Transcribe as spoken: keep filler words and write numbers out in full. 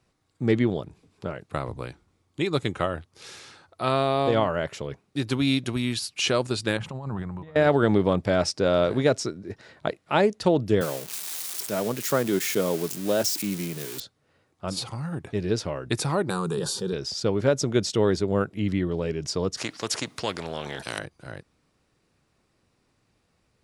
Maybe one. All right. Probably. Neat looking car. Um, they are, actually. Do we do we shelve this national one, or are we going to move yeah, on? Yeah, we're going to move on past. Uh, we got. Some, I, I told Daryl that I wanted to try and do a show with less E V news. I'm, it's hard. It is hard. It's hard nowadays. Yeah, it is. So we've had some good stories that weren't E V related. So let's keep let's keep plugging along here. All right. All right.